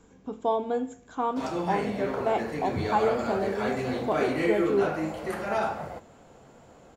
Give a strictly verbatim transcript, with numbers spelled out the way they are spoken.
performance comes on the back of higher salaries for its graduates.